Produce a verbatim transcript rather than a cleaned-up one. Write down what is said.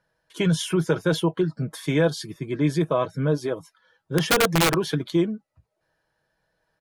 Amek i nessuter tasuqilt n tefyar seg teglizit ɣer tmaziɣt, d acu ara d-yerr uselkim?